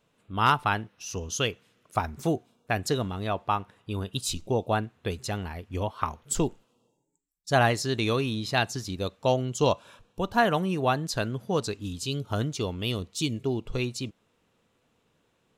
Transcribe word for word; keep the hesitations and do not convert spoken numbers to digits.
麻烦琐碎反复，但这个忙要帮，因为一起过关对将来有好处。再来是留意一下自己的工作不太容易完成，或者已经很久没有进度推进，